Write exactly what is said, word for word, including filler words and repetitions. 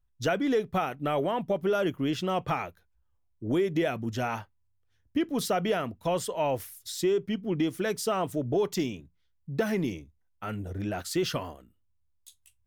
Jabi Lake Park na one popular recreational park wey dey Abuja. People sabi am cause of say people dey flex am for boating, dining and relaxation.